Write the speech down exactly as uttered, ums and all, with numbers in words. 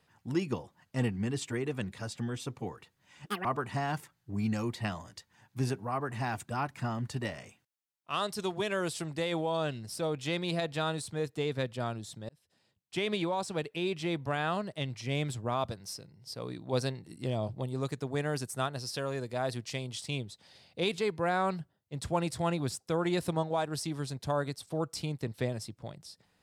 legal and administrative and customer support. At Robert Half, we know talent. Visit robert half dot com today. On to the winners from day one. So Jamie had Jonnu Smith, Dave had Jonnu Smith. Jamie, you also had A J Brown and James Robinson. So it wasn't, you know, when you look at the winners, it's not necessarily the guys who changed teams. A J Brown in twenty twenty was thirtieth among wide receivers in targets, fourteenth in fantasy points.